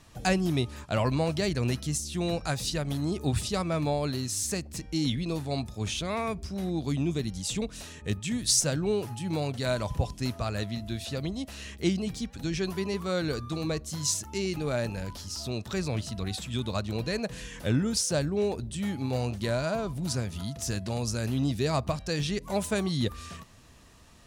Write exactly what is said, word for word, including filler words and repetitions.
animé. Alors le manga, il en est question à Firmini au Firmament les sept et huit novembre prochains pour une nouvelle édition du Salon du Manga. Alors porté par la ville de Firmini et une équipe de jeunes bénévoles dont Mathis et Nohan qui sont présents ici dans les studios de Radio Ondaine, le Salon du Manga vous invite dans un univers à partager en famille.